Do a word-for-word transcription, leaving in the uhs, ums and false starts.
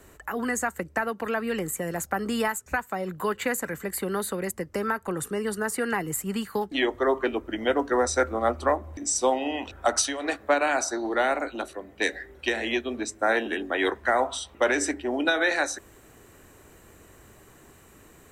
aún es afectado por la violencia de las pandillas. Rafael Goches reflexionó sobre este tema con los medios nacionales y dijo: Yo creo que lo primero que va a hacer Donald Trump son acciones para asegurar la frontera, que ahí es donde está el, el mayor caos. Parece que una vez hace